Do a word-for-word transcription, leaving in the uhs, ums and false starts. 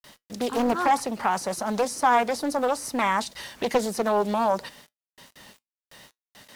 be in the pressing process. On this side, this one's a little smashed because it's an old mold.